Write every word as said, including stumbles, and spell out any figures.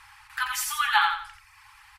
Kapsula